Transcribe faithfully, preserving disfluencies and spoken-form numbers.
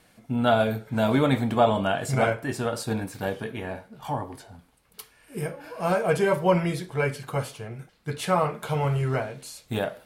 No, no, we won't even dwell on that. It's no. about it's about Swindon today, but yeah, horrible term. Yeah, I, I do have one music-related question. The chant "Come on, you Reds." Yeah.